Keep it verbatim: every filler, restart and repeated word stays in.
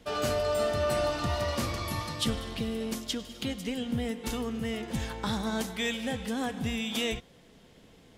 चुपके चुपके दिल में तूने आग लगा दी ये